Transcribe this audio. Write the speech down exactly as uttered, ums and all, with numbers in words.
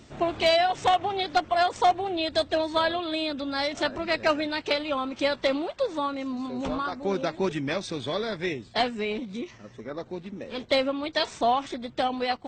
Porque eu sou bonita, eu sou bonita, eu tenho os olhos lindos, né? Isso é porque que eu vi naquele homem, que eu tenho muitos homens. Da cor, da cor de mel, seus olhos é verde? É verde. Ah, tu quer da cor de mel. Ele teve muita sorte de ter uma mulher com